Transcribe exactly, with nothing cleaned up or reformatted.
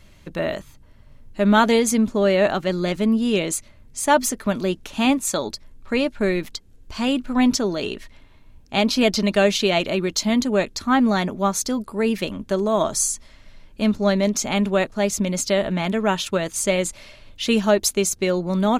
birth. Her mother's employer of eleven years subsequently cancelled pre-approved paid parental leave, and she had to negotiate a return-to-work timeline while still grieving the loss. Employment and Workplace Minister Amanda Rushworth says she hopes this bill will not